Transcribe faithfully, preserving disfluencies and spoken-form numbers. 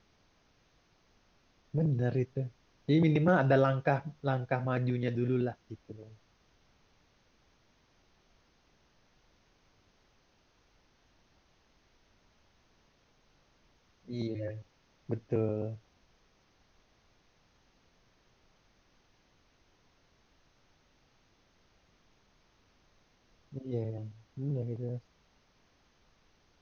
Bener itu. Jadi minimal ada langkah langkah majunya dulu lah gitu. Iya, betul. Iya, benar gitu.